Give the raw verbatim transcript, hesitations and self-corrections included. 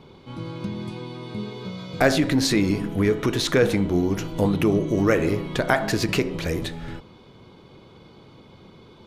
As you can see, we have put a skirting board on the door already to act as a kick plate.